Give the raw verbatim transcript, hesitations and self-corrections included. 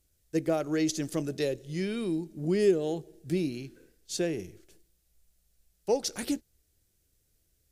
that God raised him from the dead, you will be saved. Folks, I get